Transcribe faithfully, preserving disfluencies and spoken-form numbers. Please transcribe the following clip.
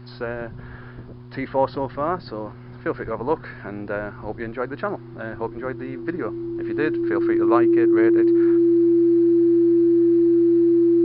It's uh, T four so far, so feel free to have a look, and uh, hope you enjoyed the channel. Uh, hope you enjoyed the video. If you did, feel free to like it, rate it.